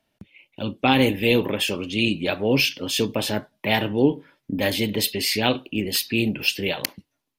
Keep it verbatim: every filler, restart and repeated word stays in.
El pare veu ressorgir llavors el seu passat tèrbol d'agent especial i d'espia industrial.